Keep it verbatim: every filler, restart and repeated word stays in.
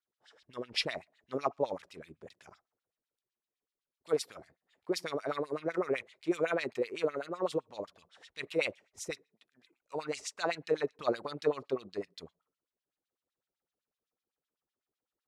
Non c'è, non la porti la libertà. Questo è. Questo è un errore che io veramente io non lo sopporto, perché se onestà intellettuale, quante volte l'ho detto?